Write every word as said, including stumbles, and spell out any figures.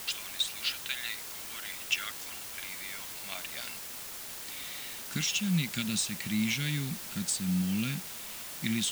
Poštovani slušatelji, govori đakon Livio Marijan. Kršćani kada se križaju, kad se mole ili su